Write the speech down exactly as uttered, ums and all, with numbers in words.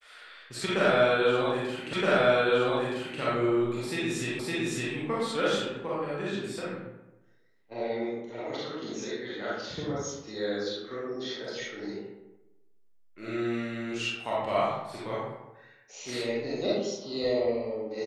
Est-ce que t'as genre des trucs, est-ce que t'as genre des trucs à me conseiller, des séries ou quoi? Parce que là, je sais plus quoi regarder, j'ai des seum. Euh, alors moi, je t'avoue qu'il y a une série que j'ai grave kiffé, moi, c'était euh, The Crown, je sais pas si tu connais. Hmm, je crois pas. C'est quoi? C'est euh, Netflix qui est, euh, ben,